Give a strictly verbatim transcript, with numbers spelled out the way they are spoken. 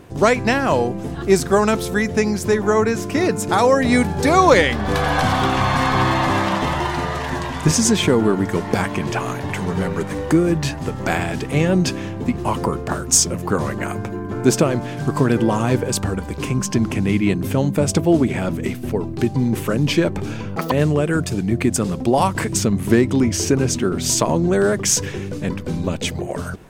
right now is grown-ups read things they wrote as kids. How are you doing? This is a show where we go back in time to remember the good, the bad, and the awkward parts of growing up. This time, recorded live as part of the Kingston Canadian Film Festival, we have A Forbidden Friendship, a fan letter to the New Kids on the Block, some vaguely sinister song lyrics, and much more.